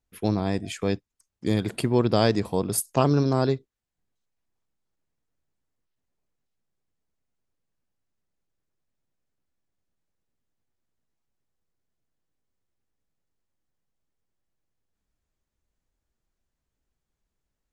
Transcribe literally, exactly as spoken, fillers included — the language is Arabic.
تليفون عادي شوية، يعني الكيبورد عادي خالص تتعامل من عليه.